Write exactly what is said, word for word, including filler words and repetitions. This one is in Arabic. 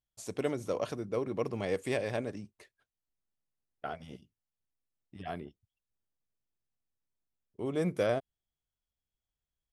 بس بيراميدز لو اخد الدوري برضه ما هي فيها اهانه ليك. يعني يعني قول انت.